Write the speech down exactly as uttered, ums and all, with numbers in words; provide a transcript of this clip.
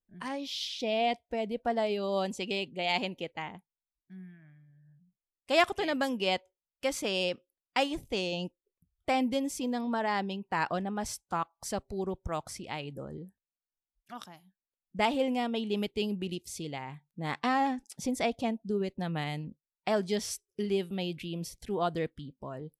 Mm. Ay, shit. Pwede pala yun. Sige, gayahin kita. Mm. Kaya ko to okay. nabanggit kasi I think tendency ng maraming tao na mas stuck sa puro proxy idol. Okay. Dahil nga may limiting belief sila na, ah, since I can't do it naman, I'll just live my dreams through other people.